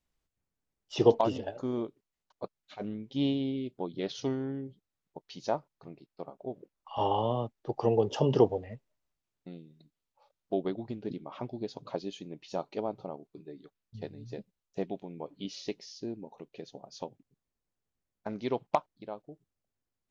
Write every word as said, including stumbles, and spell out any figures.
직업 아니, 비자요? 그, 어, 단기, 뭐, 예술, 뭐, 비자? 그런 게 있더라고. 아, 또 그런 건 처음 들어보네. 음, 뭐, 외국인들이 막 한국에서 가질 수 있는 비자가 꽤 많더라고. 근데 여- 걔는 음, 이제 대부분 뭐, 이 식스, 뭐, 그렇게 해서 와서 단기로 빡 일하고